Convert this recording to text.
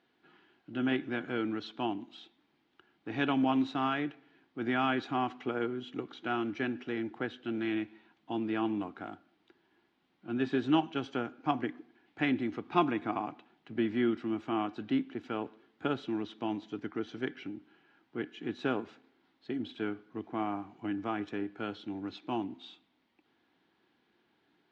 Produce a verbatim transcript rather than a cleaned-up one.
and to make their own response. The head on one side, with the eyes half closed, looks down gently and questioningly on the onlooker. And this is not just a public painting for public art to be viewed from afar. It's a deeply felt personal response to the crucifixion, which itself seems to require or invite a personal response.